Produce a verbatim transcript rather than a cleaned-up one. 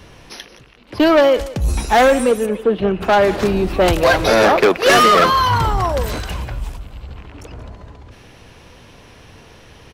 Too late. I already made the decision prior to you saying it. I'm like, uh, oh, killed yeah.